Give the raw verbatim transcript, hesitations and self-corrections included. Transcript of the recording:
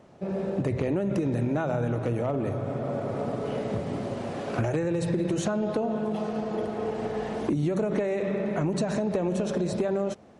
de que no entienden nada de lo que yo hable. Hablaré del Espíritu Santo y yo creo que a mucha gente, a muchos cristianos,